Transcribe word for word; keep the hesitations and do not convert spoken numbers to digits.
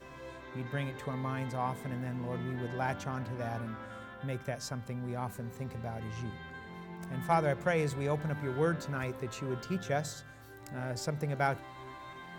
You'd bring it to our minds often, and then, Lord, we would latch onto that and make that something we often think about as you. And Father, I pray as we open up your word tonight that you would teach us uh, something about